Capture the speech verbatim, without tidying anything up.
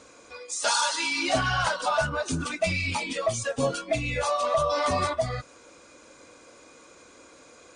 Salía cual nuestro idilio se volvió.